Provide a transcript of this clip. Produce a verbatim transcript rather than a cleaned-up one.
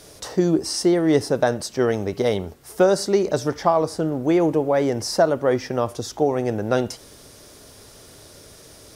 two serious events during the game. Firstly, as Richarlison wheeled away in celebration after scoring in the ninetieth